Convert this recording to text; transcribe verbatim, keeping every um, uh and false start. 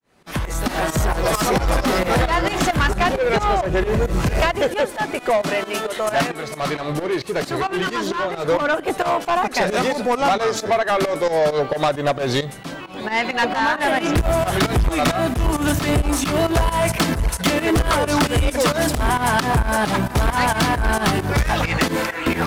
Κατήξε μας κάτι πιο, κάτι πιο στατικό, βρε Νίκο, τώρα. Κάτσε Σταματίνα μου, μπορείς, κοίταξε. Σου είπαμε να μας βάλεις το χορό και το παράκαλο. Βάλε σε παρακαλώ το κομμάτι να παίζει. Ναι, δυνατά. Να παίζει.